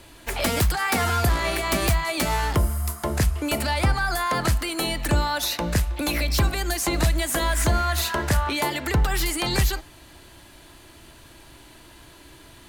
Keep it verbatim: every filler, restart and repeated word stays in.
Я не твоя малая, я-я, не твоя малая, вот ты не трожь. Не хочу вино сегодня за ЗОЖ. Я люблю по жизни лишь